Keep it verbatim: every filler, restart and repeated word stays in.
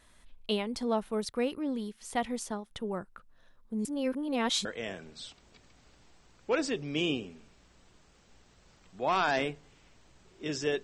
and, to Laufer's great relief, set herself to work. When the ends. What does it mean? Why is it